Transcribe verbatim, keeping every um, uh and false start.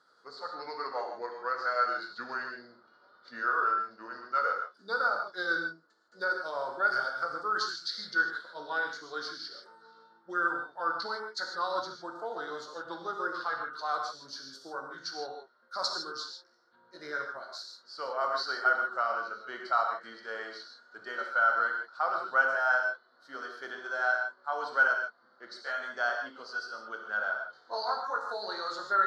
Let's talk a little bit about what Red Hat is doing here and doing with NetApp. NetApp and Net, uh, Red Hat have a very strategic alliance relationship where our joint technology portfolios are delivering hybrid cloud solutions for our mutual customers in the enterprise. So obviously hybrid cloud is a big topic these days, the data fabric. How does Red Hat feel they fit into that? How is Red Hat expanding that ecosystem with NetApp? Well, our portfolios are very